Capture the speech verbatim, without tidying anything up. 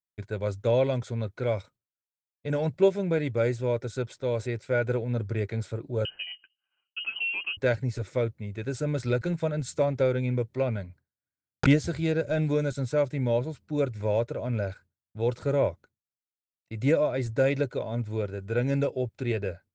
was daarlangs sonder krag en 'n ontploffing by die buiswatersubstasie het verdere onderbrekings veroorsaak. Tegniese fout nie, dit is 'n mislukking van instandhouding en beplanning. Besighede, inwoners en selfs die Maselspoort wateraanleg word geraak. Die D A eis duidelike antwoorde, dringende optrede